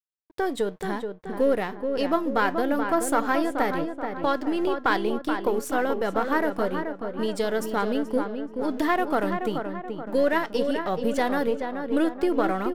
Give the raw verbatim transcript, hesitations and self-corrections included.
ଯୋଦ୍ଧା ଗୋରା ଏବଂ ବାଦଲଙ୍କ ସହାୟତାରେ ପଦ୍ମିନୀ ପାଲିଙ୍କି କୌଶଳ ବ୍ୟବହାର କରି ନିଜର ସ୍ୱାମୀଙ୍କୁ ଉଦ୍ଧାର କରନ୍ତି। ଗୋରା ଏହି ଅଭିଯାନରେ ମୃତ୍ୟୁବରଣ